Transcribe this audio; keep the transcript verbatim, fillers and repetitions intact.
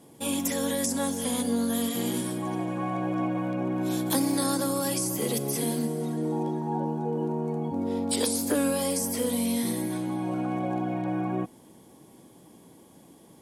Till there's nothing left, another wasted attempt, just a race to the end.